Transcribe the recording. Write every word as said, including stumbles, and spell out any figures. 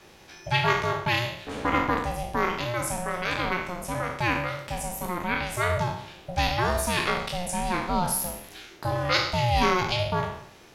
Debate para participar en la Semana de Lactancia Materna que se estará realizando del once al quince de agosto, con una actividad importante.